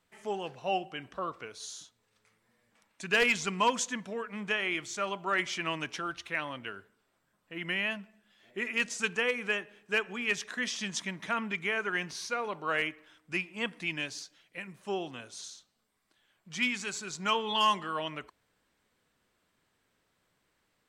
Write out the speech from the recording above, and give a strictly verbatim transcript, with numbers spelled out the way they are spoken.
full of hope and purpose. Today is the most important day of celebration on the church calendar. Amen? It's the day that, that we as Christians can come together and celebrate the emptiness and fullness. Jesus is no longer on the cross.